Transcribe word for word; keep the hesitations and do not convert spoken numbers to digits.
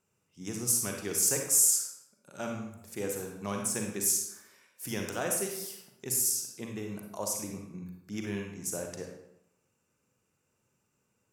Jesus, Matthäus sechs, ähm, Verse neunzehn bis vierunddreißig, ist in den ausliegenden Bibeln die Seite